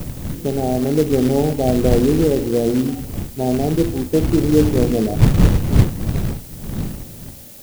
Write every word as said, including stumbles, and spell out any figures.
که معامل جنوح در لایه اجرایی مانند پوششی روی کرمل است.